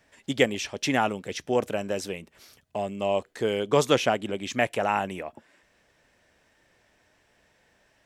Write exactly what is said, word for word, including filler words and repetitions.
igenis, ha csinálunk egy sportrendezvényt, annak gazdaságilag is meg kell állnia.